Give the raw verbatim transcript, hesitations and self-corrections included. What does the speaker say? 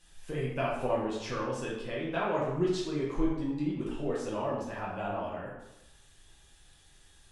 Faith, thou farmer's churl, said Kay, thou art richly equipped indeed with horse and arms to have that honor.